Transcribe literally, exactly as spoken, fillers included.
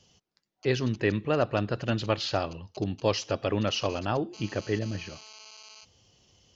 És un temple de planta transversal, composta per una sola nau i capella major.